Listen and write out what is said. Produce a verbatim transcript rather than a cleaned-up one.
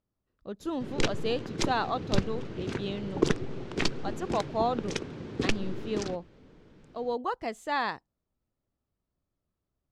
Otumfu Osei Tutu a Otodo ebien no. Ote kokko do ahemfie wo. Owo gua kese a